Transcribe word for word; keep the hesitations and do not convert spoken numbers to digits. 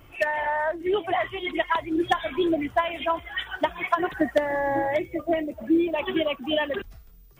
الضيوف الاجانب اللي قاعدين مستقبلين من الجزائر، دونك الحقيقه نقطه استفهام كبيره كبيره كبيره.